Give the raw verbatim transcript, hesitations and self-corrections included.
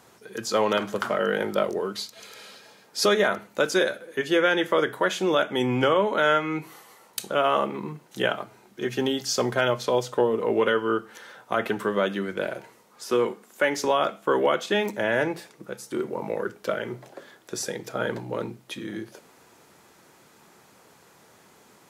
its own amplifier, and that works. So yeah, that's it. If you have any further question, let me know. Um, um, yeah, if you need some kind of source code or whatever, I can provide you with that. So thanks a lot for watching, and let's do it one more time at the same time. One, two, three.